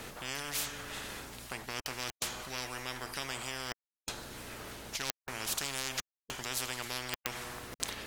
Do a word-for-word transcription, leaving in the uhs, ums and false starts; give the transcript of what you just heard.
And I think both of us will remember coming here as children, as teenagers, visiting among you.